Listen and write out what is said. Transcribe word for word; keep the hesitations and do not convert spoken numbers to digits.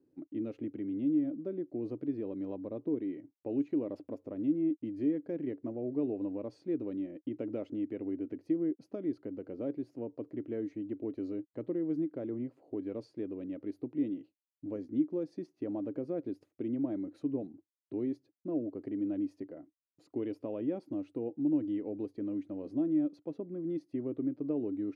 и нашли применение далеко за пределами лаборатории. Получила распространение идея корректного уголовного расследования, и тогдашние первые детективы стали искать доказательства, подкрепляющие гипотезы, которые возникали у них в ходе расследования преступлений. Возникла система доказательств, принимаемых судом, то есть наука-криминалистика. Вскоре стало ясно, что многие области научного знания способны внести в эту методологию